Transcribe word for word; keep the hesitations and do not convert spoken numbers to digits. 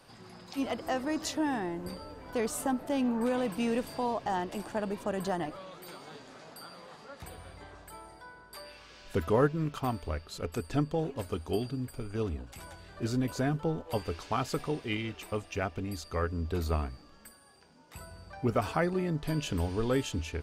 I mean, at every turn, there's something really beautiful and incredibly photogenic. The garden complex at the Temple of the Golden Pavilion is an example of the classical age of Japanese garden design. With a highly intentional relationship